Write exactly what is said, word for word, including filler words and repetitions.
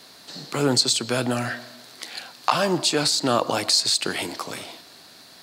Brother and Sister Bednar, I'm just not like Sister Hinckley.